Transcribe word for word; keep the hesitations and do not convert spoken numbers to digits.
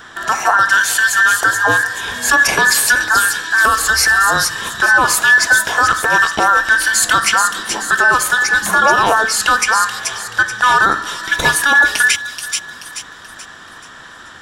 Some texts, those sounds, those things as part of one of our structures, those things that are structures, but not because the